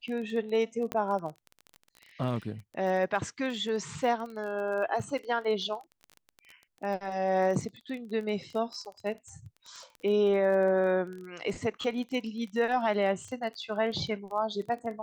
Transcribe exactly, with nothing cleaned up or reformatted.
que je ne l'ai été auparavant. Ah, ok. Euh, parce que je cerne euh, assez bien les gens. Euh, c'est plutôt une de mes forces en fait. Et, euh, et cette qualité de leader, elle est assez naturelle chez moi. J'ai pas tellement